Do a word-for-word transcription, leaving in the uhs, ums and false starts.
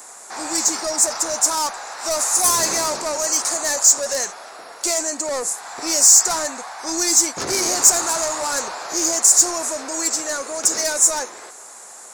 Luigi goes up to the top. The flying elbow, and he connects with it. Ganondorf, he is stunned. Luigi, he hits another one. He hits two of them. Luigi now going to the outside.